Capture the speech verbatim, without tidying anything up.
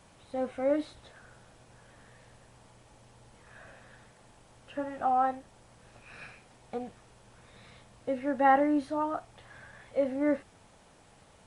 So first, turn it on, and if your battery's locked, if your